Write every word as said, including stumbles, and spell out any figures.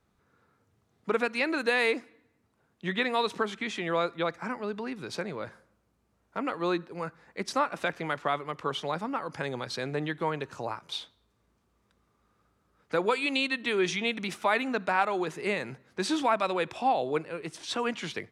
But if at the end of the day, you're getting all this persecution, you're like, you're like, I don't really believe this anyway. I'm not really, it's not affecting my private, my personal life. I'm not repenting of my sin. Then you're going to collapse. That what you need to do is you need to be fighting the battle within. This is why, by the way, Paul, when it's so interesting.